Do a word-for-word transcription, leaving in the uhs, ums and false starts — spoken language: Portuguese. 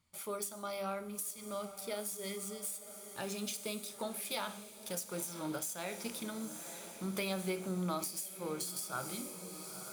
força maior me ensinou que às vezes a gente tem que confiar que as coisas vão dar certo e que não, não tem a ver com o nosso esforço, sabe?